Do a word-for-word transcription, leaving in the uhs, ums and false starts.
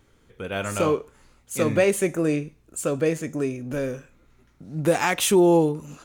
but I don't know. So, so In- basically, so basically, the the actual